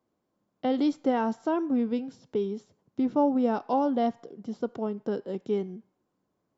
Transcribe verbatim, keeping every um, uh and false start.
at least there are some breathing space before we are all left disappointed again